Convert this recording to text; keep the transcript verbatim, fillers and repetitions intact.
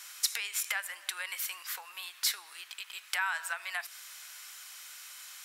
space doesn't do anything for me too. It, it, it does. I mean, I